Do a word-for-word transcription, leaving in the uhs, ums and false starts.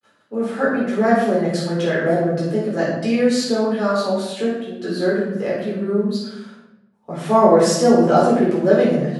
It would have hurt me dreadfully next winter at Redwood to think of that dear stone house all stripped and deserted with empty rooms, or far worse still, with other people living in it.